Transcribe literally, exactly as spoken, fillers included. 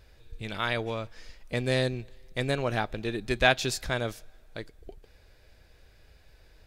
in Iowa, and then and then what happened? Did it did that just kind of like